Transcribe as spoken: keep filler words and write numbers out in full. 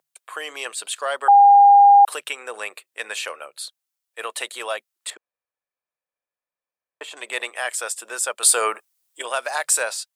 premium subscriber, clicking the link in the show notes. It'll take you like two. In addition to getting access to this episode, you'll have access